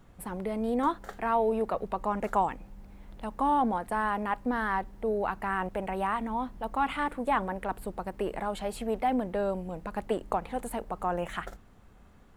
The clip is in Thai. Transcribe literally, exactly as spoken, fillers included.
สามเดือนนี้เนาะเราอยู่กับอุปกรณ์ไปก่อนแล้วก็หมอจะนัดมาดูอาการเป็นระยะเนาะแล้วก็ถ้าทุกอย่างมันกลับสู่ปกติเราใช้ชีวิตได้เหมือนเดิมเหมือนปกติก่อนที่เราจะใส่อุปกรณ์เลยค่ะ